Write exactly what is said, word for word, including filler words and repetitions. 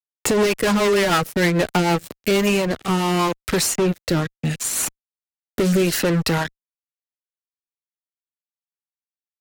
to make a holy offering of any and all perceived darkness, belief in darkness,